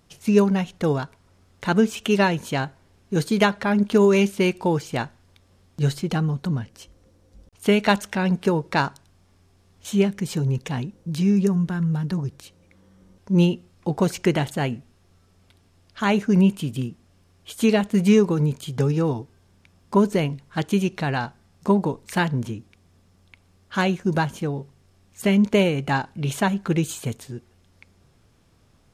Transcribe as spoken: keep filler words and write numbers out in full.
必要な人は株式会社吉田環境衛生公社吉田元町生活環境課市役所にかいじゅうよんばん窓口にお越しください。配布日時しちがつじゅうごにち土曜午前はちじからごごさんじ。配布場所千手枝リサイクル施設